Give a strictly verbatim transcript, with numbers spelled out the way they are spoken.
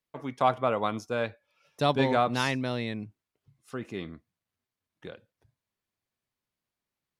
we talked about it Wednesday. Double Big ups. nine million. Freaking good.